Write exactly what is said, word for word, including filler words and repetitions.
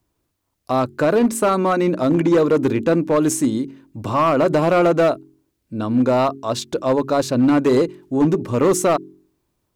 ಆ current ಸಾಮಾನಿನ್ ಅಂಗ್ಡಿಯವ್ರದ್ return policy ಭಾಳ ಧಾರಾಳದ, ನಮ್ಗ ಅಷ್ಟ್ ಅವಕಾಶ್ ಅನ್ನದೇ ಒಂದ್ ಭರೋಸಾ.